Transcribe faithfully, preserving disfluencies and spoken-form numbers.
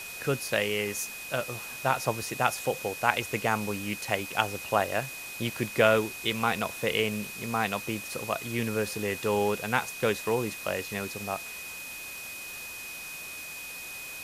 could say is, uh, that's obviously, that's football. That is the gamble you take as a player. You could go, it might not fit in, you might not be sort of like universally adored, and that goes for all these players. You know, we're talking about